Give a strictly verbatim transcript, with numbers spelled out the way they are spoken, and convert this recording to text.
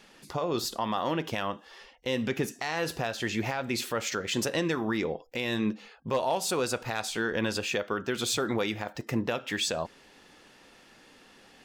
post on my own account. And because as pastors, you have these frustrations and they're real. And but also as a pastor and as a shepherd, there's a certain way you have to conduct yourself.